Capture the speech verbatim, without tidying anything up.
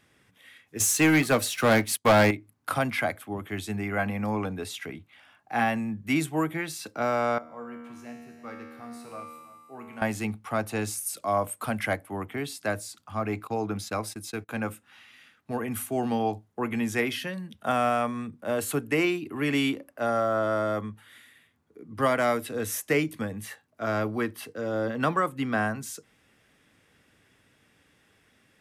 A series of strikes by contract workers in the Iranian oil industry. And these workers uh, are represented by the Council of Organizing Protests of Contract Workers. That's how they call themselves. It's a kind of more informal organization. Um, uh, so they really um, brought out a statement uh, with uh, a number of demands.